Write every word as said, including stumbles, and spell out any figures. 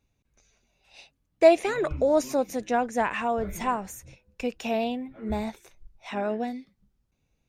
They found all sorts of drugs at Howard's house: cocaine, meth, heroin.